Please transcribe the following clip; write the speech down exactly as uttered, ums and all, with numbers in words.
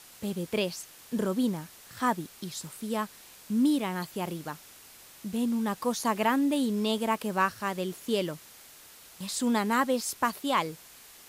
P B tres, Robina, Javi y Sofía miran hacia arriba. Ven una cosa grande y negra que baja del cielo. Es una nave espacial.